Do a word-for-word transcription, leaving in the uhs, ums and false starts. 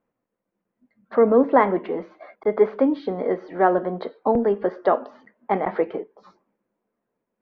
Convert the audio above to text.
For most languages, the distinction is relevant only for stops and affricates.